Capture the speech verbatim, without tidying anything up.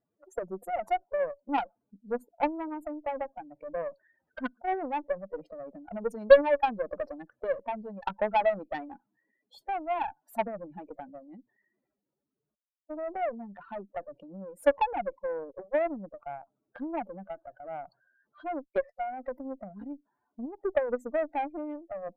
実はちょっと、まあ、女の先輩だったんだけど、かっこいいなって思ってる人がいたの。あの別に恋愛感情とかじゃなくて、単純に憧れみたいな人が茶道部に入ってたんだよね。それでなんか入った時に、そこまでこう、覚えるのとか考えてなかったから、入って蓋を開けてみたら、あれ思ってたよりすごい大変と思っ